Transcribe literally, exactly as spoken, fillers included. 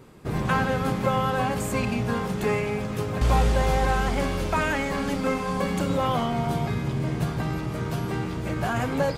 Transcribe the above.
I never thought I'd see the day. I thought that I had finally moved along, and I had let